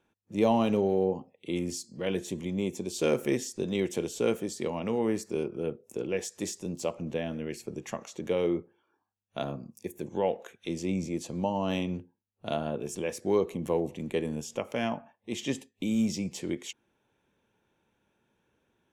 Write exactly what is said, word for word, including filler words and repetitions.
the iron ore is relatively near to the surface. The nearer to the surface the iron ore is, the, the, the less distance up and down there is for the trucks to go. Um, if the rock is easier to mine, uh, there's less work involved in getting the stuff out. It's just easy to extract.